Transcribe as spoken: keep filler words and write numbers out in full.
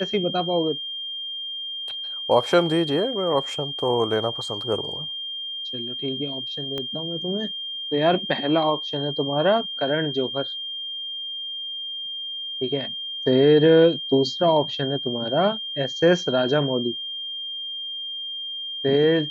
ऐसे ही बता पाओगे? ऑप्शन दीजिए, मैं ऑप्शन तो लेना पसंद करूंगा। चलो ठीक है, ऑप्शन देता हूँ मैं तुम्हें। तो यार पहला ऑप्शन है तुम्हारा करण जौहर। ठीक है। फिर दूसरा ऑप्शन है तुम्हारा एस एस राजामौली। फिर